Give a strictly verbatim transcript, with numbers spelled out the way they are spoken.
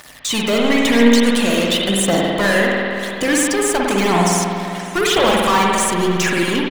She then returned to the cage and said, "Bird, there is still something else. Where shall I find the singing tree?"